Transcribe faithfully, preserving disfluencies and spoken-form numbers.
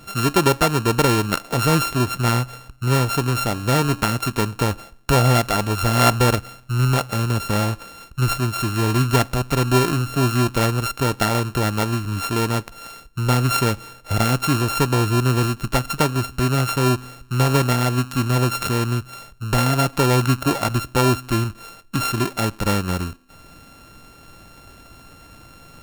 že to dopadne dobre, je ozaj slušná. Mne osobne sa veľmi páči tento pohľad alebo záber mimo en ef el. Myslím si, že liga potrebuje infúziu trénerského talentu a nových myšlienok. Navyše hráči so sebou z univerzity takto tak už prinášajú nové návyky, nové schémy. Dáva to logiku, aby spolu s tým išli aj tréneri.